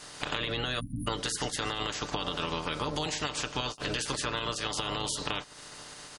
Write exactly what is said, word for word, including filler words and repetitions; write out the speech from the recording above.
eliminują dysfunkcjonalność układu drogowego, bądź na przykład dysfunkcjonalność związaną z brakiem